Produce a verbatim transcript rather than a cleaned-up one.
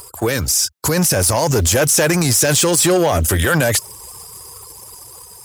Quince. Quince has all the jet-setting essentials you'll want for your next